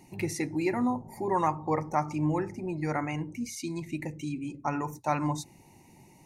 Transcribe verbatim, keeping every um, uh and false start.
che seguirono furono apportati molti miglioramenti significativi all'oftalmoscopia.